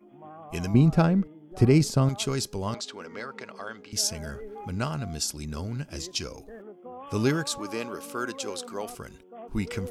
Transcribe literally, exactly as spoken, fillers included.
In the meantime, today's song choice belongs to an American R and B singer mononymously known as Joe. The lyrics within refer to Joe's girlfriend, who he confirmed